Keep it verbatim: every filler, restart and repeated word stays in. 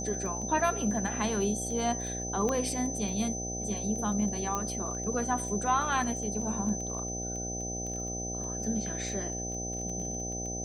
这种化妆品可能还有一些呃卫生检验检疫方面的要求，如果像服装啊那些就会好很多。哦，这么想是哎，嗯，